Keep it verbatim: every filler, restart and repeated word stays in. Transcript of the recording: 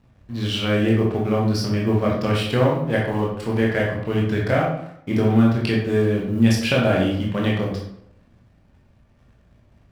że jego poglądy są jego wartością jako człowieka, jako polityka i do momentu, kiedy nie sprzeda ich i poniekąd